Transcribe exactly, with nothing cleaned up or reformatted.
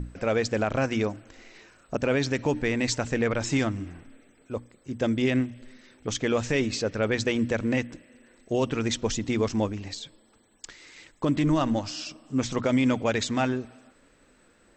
a través de la radio, a través de COPE en esta celebración, y también los que lo hacéis a través de Internet u otros dispositivos móviles. Continuamos nuestro camino cuaresmal